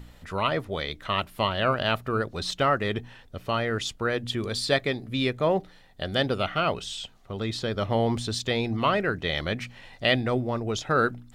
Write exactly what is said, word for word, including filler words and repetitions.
Driveway caught fire after it was started. The fire spread to a second vehicle and then to the house. Police say the home sustained minor damage and no one was hurt.